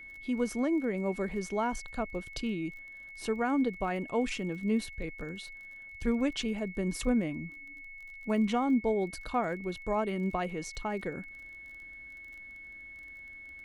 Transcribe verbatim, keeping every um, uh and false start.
He was lingering over his last cup of tea, surrounded by an ocean of newspapers, through which he had been swimming, when John Bold's card was brought in by his tiger.